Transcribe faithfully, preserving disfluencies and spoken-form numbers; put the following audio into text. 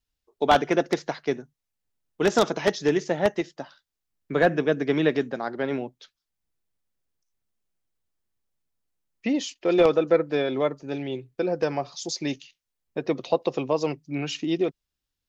وبعد كده بتفتح كده، ولسه ما فتحتش، ده لسه هتفتح. بجد بجد جميله جدا، عجباني موت. فيش بتقول لي هو ده البرد الورد ده لمين؟ قلت لها ده مخصوص ليكي، انت بتحطه في الفازه ما تدنوش في ايدي.